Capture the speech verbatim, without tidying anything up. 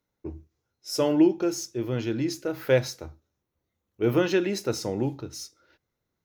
São Lucas Evangelista Festa. O evangelista São Lucas